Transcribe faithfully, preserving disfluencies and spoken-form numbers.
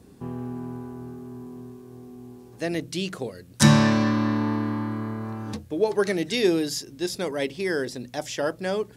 then a D chord. But what we're going to do is, this note right here is an F sharp note.